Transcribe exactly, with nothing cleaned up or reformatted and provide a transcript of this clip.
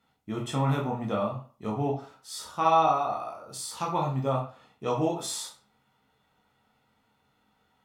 요청을 해봅니다. 여보, 사, 사과합니다. 여보, 사,